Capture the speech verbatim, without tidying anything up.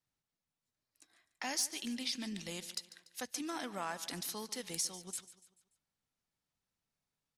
As the Englishmen left, Fatima arrived and filled her vessel with